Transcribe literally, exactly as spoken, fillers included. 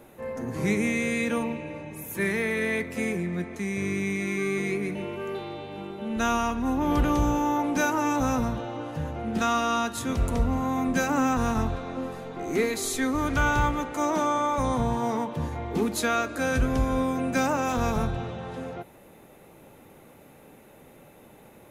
तू हीरों से कीमती ना मुड़ूंगा ना झुकूंगा, यीशु नाम को ऊंचा करूंगा।